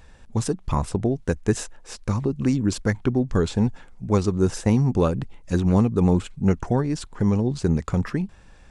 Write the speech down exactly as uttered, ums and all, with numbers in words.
Was it possible that this stolidly respectable person was of the same blood as one of the most notorious criminals in the country?